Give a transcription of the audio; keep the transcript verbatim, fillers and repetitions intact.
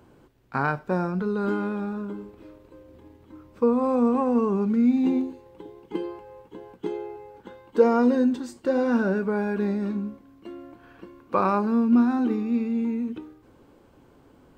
I found a love for me. Darling, just dive right in. Follow my lead.